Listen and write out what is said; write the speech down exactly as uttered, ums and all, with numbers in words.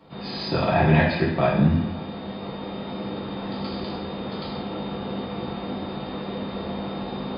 So I have an exit button.